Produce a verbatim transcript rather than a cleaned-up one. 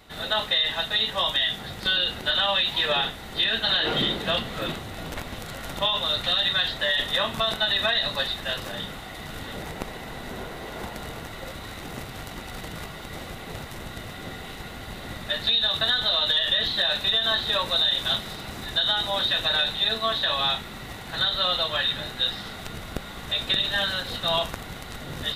宇野家羽咋方面普通なな号行きはじゅうしちじろっぷん、ホーム変わりましてよんばん乗り場へお越しください。次の金沢で列車切れなしを行います。なな号車からきゅう号車は金沢止まりです。切れなしの